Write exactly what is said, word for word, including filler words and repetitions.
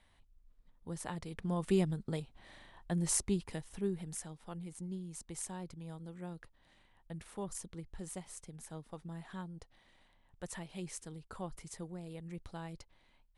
was added more vehemently, and the speaker threw himself on his knees beside me on the rug, and forcibly possessed himself of my hand, but I hastily caught it away and replied,